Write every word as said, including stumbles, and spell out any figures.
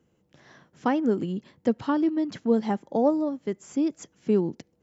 finally the Parliament will have all of its seats filled